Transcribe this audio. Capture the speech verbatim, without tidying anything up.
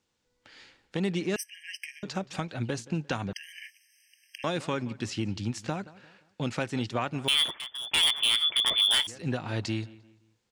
Wenn ihr die erste gehört habt, fangt am besten damit an. Neue Folgen gibt es jeden Dienstag und falls ihr nicht warten wollt, in der A R D